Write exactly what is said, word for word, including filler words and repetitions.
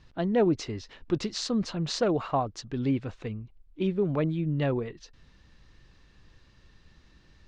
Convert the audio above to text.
I know it is, but it's sometimes so hard to believe a thing, even when you know it.